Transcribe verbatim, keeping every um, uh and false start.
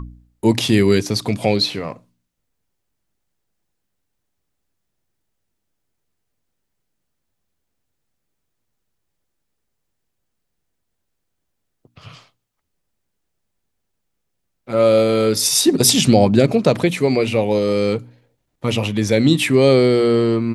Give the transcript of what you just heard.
Ok, ouais, ça se comprend aussi, ouais. Euh, si, si, bah si, je m'en rends bien compte après, tu vois, moi, genre, euh, enfin, genre j'ai des amis, tu vois. euh,